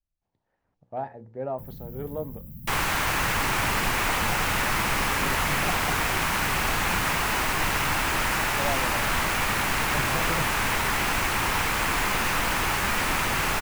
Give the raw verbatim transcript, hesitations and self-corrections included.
واحد بيلعب في صغير لندن.